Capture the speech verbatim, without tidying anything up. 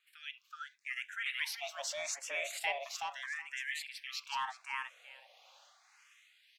Fine, fine. Yeah, they create risky resources to extend their risk is going down and down and down.